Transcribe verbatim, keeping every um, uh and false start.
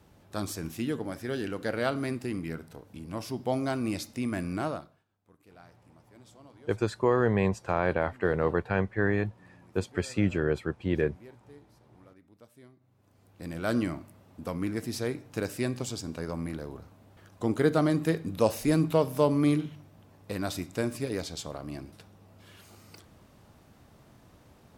tan sencillo como decir, oye, lo que realmente invierto, y no supongan ni estimen nada, porque las estimaciones son odiosas. If the score remains tied after an overtime period, this procedure is repeated. Según la Diputación, en el año dos mil dieciséis, trescientos sesenta y dos mil euros. Concretamente, doscientos dos mil en asistencia y asesoramiento.